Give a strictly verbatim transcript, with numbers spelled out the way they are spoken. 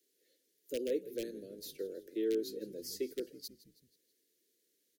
The Lake Van Monster appears in the Secret